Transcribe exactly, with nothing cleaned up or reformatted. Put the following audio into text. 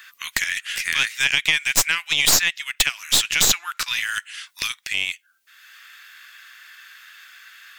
Okay? okay. But, th- again, that's not what you said you would tell her. So just so we're clear, Luke P.